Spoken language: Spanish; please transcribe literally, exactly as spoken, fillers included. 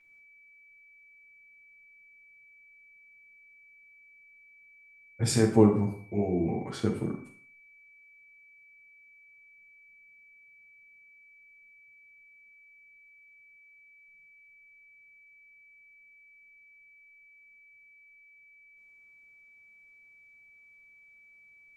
Ese pulpo. Uh, ese pulpo.